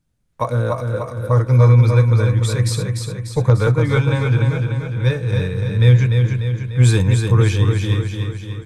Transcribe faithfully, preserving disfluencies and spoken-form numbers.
a- e, farkındalığımız ne kadar yüksekse o kadar da yönlendirme ve e, mevcut düzeni, projeyi,